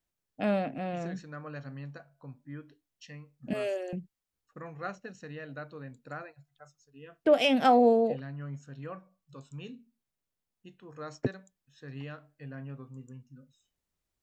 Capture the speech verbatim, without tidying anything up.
Mm, Y mm, seleccionamos la herramienta Compute Chain Raster. อืม From raster sería el dato de entrada, en este caso sería ตัวเองเอา el año inferior, dos mil, y tu raster sería el año dos mil veintidós.